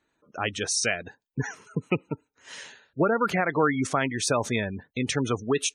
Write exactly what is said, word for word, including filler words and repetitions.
I just said. Whatever category you find yourself in, in terms of which